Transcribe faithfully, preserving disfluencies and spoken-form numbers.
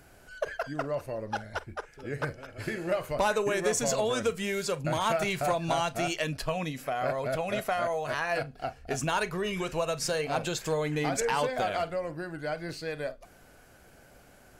You rough on him, man. Yeah, he rough on By the way, this is only the views of Monty from Monty and Tony Farrow. Tony Farrow had is not agreeing with what I'm saying. I'm just throwing names out there. I, I don't agree with you. I just said that.